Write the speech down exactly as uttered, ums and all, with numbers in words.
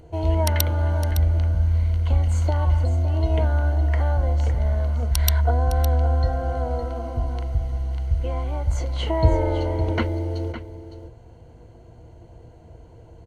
It's a trend.